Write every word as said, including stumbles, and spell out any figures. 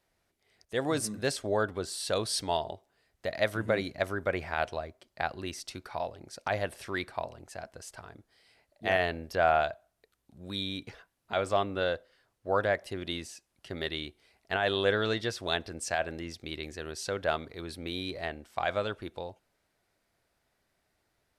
There was, mm-hmm. this ward was so small that everybody, mm-hmm. everybody had like at least two callings. I had three callings at this time. Yeah. And uh, we, I was on the ward activities committee, and I literally just went and sat in these meetings. It was so dumb. It was me and five other people.